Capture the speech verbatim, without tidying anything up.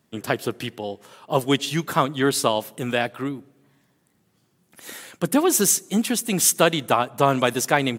types of people, of which you count yourself in that group. But there was this interesting study do- done by this guy named